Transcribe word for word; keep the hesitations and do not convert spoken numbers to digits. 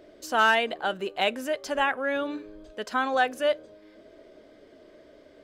side of the exit to that room, the tunnel exit.